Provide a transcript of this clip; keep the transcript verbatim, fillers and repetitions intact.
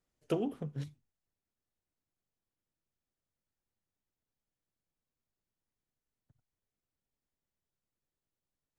¿Tú?